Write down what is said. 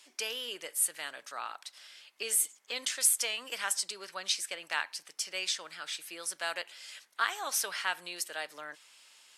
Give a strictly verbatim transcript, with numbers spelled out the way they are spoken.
day that Savannah dropped is interesting. It has to do with when she's getting back to the Today Show and how she feels about it. I also have news that I've learned.